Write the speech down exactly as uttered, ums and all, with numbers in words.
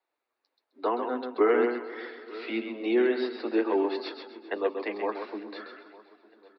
Dominant bird feed nearest to the host and obtain more food.